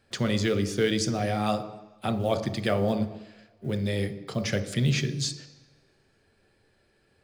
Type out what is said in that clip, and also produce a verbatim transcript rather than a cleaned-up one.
twenties, early thirties, and they are unlikely to go on when their contract finishes.